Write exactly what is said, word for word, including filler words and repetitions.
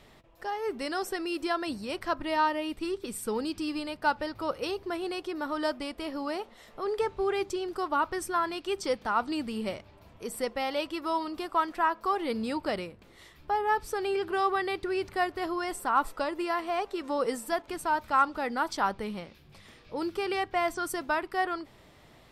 कई दिनों से मीडिया में ये खबरें आ रही थी कि सोनी टीवी ने कपिल को एक महीने की मोहलत देते हुए उनके पूरे टीम को वापस लाने की चेतावनी दी है, इससे पहले कि वो उनके कॉन्ट्रैक्ट को रिन्यू करें। पर अब सुनील ग्रोवर ने ट्वीट करते हुए साफ कर दिया है कि वो इज्जत के साथ काम करना चाहते हैं। उनके लिए पैसों से बढ़कर उन